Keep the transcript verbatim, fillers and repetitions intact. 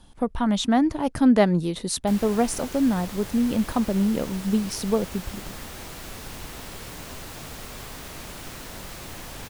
For punishment, I condemn you to spend the rest of the night with me in company of these worthy people.